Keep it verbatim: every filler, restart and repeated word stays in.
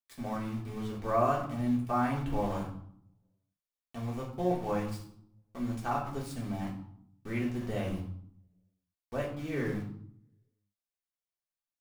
Next morning he was abroad and in fine toilet, and with a full voice from the top of the sumac greeted the day. Wet year